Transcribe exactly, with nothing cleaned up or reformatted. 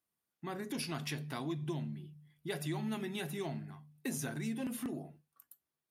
Ma rridux naċċettaw id-dommi, jagħtihomna min jagħtihomna, iżda rridu nifluhom.